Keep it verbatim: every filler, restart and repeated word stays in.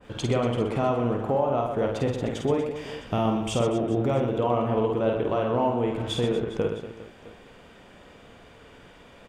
to go into a car when required after our test next week. Um, so we'll, we'll go to the dyno and have a look at that a bit later on, where you can see that the